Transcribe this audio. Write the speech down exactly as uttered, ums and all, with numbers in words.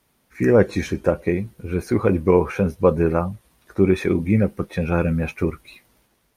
Chwila ciszy takiej, że słychać było chrzęst badyla, który się ugina pod ciężarem jaszczurki.